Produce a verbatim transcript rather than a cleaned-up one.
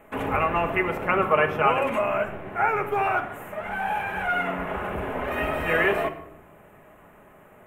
I don't know if he was coming, but I shot him. Oh my! Elephants! Are you serious?